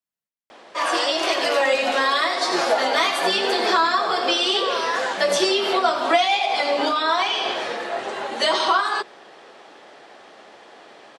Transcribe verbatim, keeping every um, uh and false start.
Thank you very much. The next team to come would be a team full of red and white. The